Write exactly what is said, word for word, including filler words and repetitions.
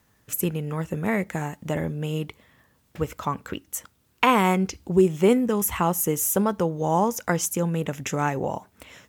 I've seen in North America that are made with concrete. And within those houses, some of the walls are still made of drywall.